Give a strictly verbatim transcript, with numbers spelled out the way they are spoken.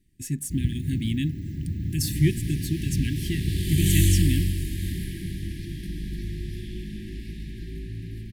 das jetzt mal auch erwähnen. Das führt dazu, dass manche Übersetzungen